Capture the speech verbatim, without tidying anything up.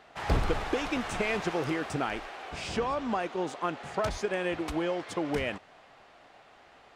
The big intangible here tonight, Shawn Michaels' unprecedented will to win.